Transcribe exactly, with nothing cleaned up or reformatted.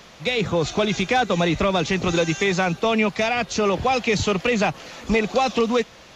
Guejo squalificato, ma ritrova al centro della difesa Antonio Caracciolo. Qualche sorpresa nel quattro due